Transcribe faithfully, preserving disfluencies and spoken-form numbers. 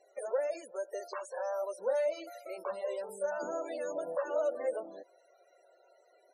ways, but that's just how I was raised. Ain't gonna hear you, I'm sorry, I'm a dog nigga.